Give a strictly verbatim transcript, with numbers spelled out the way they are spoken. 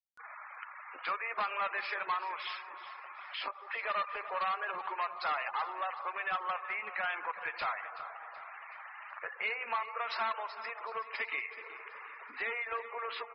যদি বাংলাদেশের মানুষ সত্যিকার অর্থে কোরআনের হুকুমত চায়, আল্লাহর জমিনে আল্লাহর দ্বীন কায়েম করতে চায়, এই মাদ্রাসা মসজিদগুলোর থেকে যেই লোকগুলো